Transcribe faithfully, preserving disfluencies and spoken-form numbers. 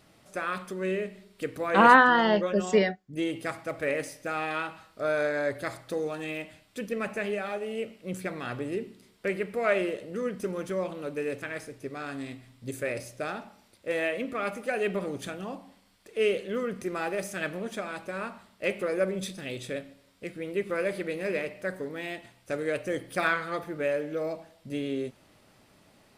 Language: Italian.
statue che poi Ah, ecco, sì. espongono di cartapesta, eh, cartone, tutti materiali infiammabili, perché poi l'ultimo giorno delle tre settimane di festa, eh, in pratica le bruciano e l'ultima ad essere bruciata è quella vincitrice e quindi quella che viene eletta come, tra virgolette, il carro più bello di,